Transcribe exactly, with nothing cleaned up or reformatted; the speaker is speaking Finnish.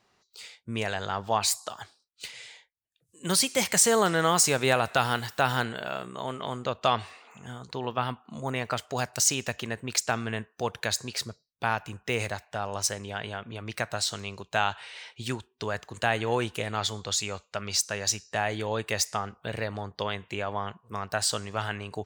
mielellään vastaan. No sitten ehkä sellainen asia vielä tähän, tähän on, on tota, tullut vähän monien kanssa puhetta siitäkin, että miksi tämmöinen podcast, miksi mä päätin tehdä tällaisen ja, ja, ja mikä tässä on niin kuin tämä juttu, että kun tämä ei ole oikein asuntosijoittamista ja sitten tämä ei ole oikeastaan remontointia, vaan, vaan tässä on niin vähän niin kuin